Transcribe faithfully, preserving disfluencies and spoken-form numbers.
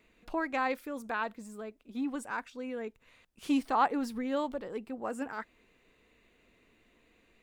Poor guy feels bad because he's like, he was actually like, he thought it was real, but it, like it wasn't actually.